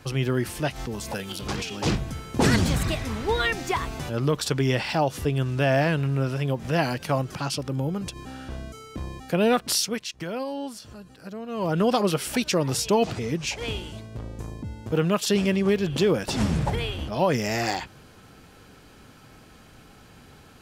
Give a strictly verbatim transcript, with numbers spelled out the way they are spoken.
allows me to reflect those things eventually. I'm just getting warmed up. There looks to be a health thing in there, and another thing up there I can't pass at the moment. Can I not switch girls? I, I don't know. I know that was a feature on the store page, but I'm not seeing any way to do it. Oh yeah.